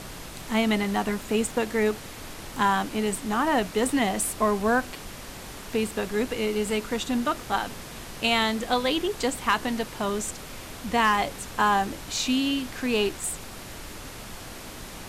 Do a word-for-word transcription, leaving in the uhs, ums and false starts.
I am in another Facebook group. Um, it is not a business or work Facebook group. It is a Christian book club. And a lady just happened to post that um, she creates